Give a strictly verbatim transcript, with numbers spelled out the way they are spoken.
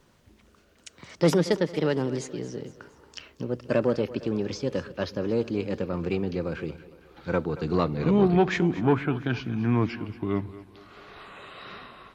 То есть, ну, все это в переводе на английский язык. Ну, вот работая в пяти университетах, оставляет ли это вам время для вашей работы, главной работы? Ну, в общем, в общем, конечно, немножечко такое...